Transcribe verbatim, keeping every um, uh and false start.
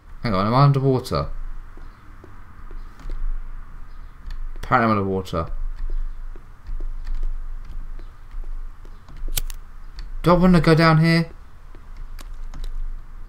Hang on, am I underwater? Apparently I'm underwater. Do I want to go down here?